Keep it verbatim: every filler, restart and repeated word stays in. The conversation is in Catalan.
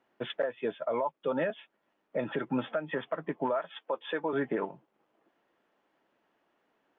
espècies al·lòctones, en circumstàncies particulars pot ser positiu.